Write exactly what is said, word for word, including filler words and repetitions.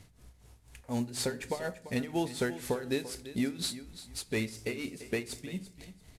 on the search bar, and you will search for this use space A space P,